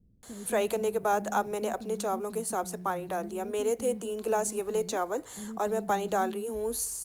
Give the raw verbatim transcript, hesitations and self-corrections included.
Fry करने के बाद अब मैंने अपने चावलों के हिसाब से पानी डाल दिया। मेरे थे तीन गिलास ये वाले चावल और मैं पानी डाल रही हूँ